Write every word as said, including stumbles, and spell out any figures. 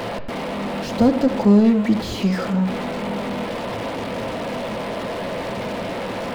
Что такое бичиха?